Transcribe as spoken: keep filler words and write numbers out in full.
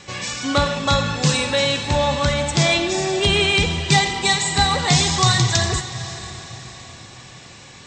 默默回味過去情。